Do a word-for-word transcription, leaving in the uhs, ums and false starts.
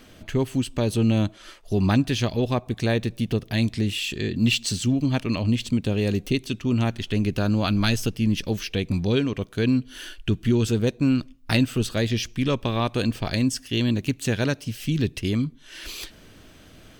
Amateurfußball so eine romantische Aura begleitet, die dort eigentlich äh, nichts zu suchen hat und auch nichts mit der Realität zu tun hat. Ich denke da nur an Meister, die nicht aufsteigen wollen oder können, dubiose Wetten, einflussreiche Spielerberater in Vereinsgremien, da gibt es ja relativ viele Themen.